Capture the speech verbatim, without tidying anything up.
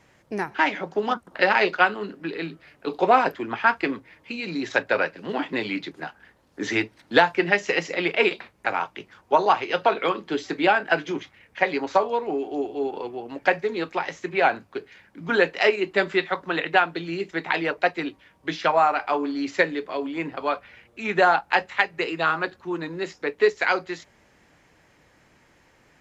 نعم. هاي حكومة، هاي قانون القضاة والمحاكم هي اللي صدرته، مو احنا اللي جبناه. زين، لكن هسه اسالي اي عراقي والله اطلعوا انتم استبيان، ارجوش خلي مصور ومقدم يطلع استبيان يقول لك اي تنفيذ حكم الاعدام باللي يثبت عليه القتل بالشوارع او اللي يسلب او اللي ينهب، اذا اتحدى اذا ما تكون النسبه تسعة وتسعين